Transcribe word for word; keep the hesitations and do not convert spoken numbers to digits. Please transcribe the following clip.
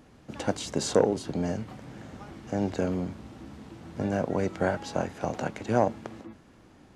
touch the souls of men, and um, in that way perhaps I felt I could help.